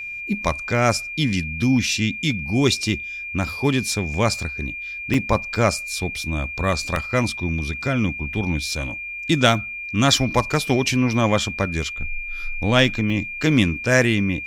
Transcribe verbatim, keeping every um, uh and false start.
И подкаст, и ведущие, и гости находятся в Астрахани. Да и подкаст, собственно, про астраханскую музыкальную культурную сцену. И да, нашему подкасту очень нужна ваша поддержка. Лайками, комментариями